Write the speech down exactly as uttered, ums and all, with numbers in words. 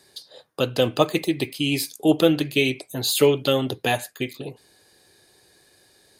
but then pocketed the keys, opened the gate, and strode down the path quickly.